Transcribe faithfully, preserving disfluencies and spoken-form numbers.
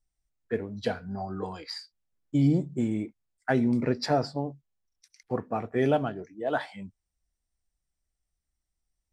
pero ya no lo es. Y eh, hay un rechazo por parte de la mayoría de la gente